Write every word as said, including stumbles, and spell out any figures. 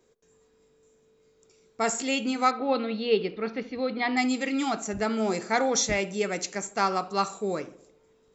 Последний вагон уедет. Просто сегодня она не вернется домой. Хорошая девочка стала плохой.